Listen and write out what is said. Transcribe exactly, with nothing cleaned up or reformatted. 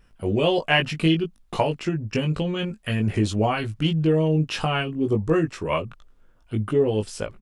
A well-educated, cultured gentleman and his wife beat their own child with a birch rod, a girl of seven.